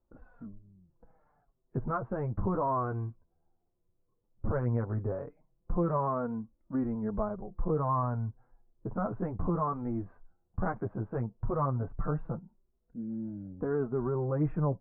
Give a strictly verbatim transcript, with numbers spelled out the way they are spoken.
it's not saying put on praying every day, put on reading your Bible, put on, it's not saying put on these practices, saying put on this person. Mm. There is the relational